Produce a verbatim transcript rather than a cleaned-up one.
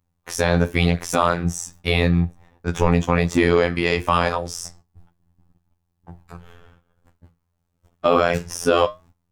and the Phoenix Suns in the twenty twenty-two N B A Finals. Okay, so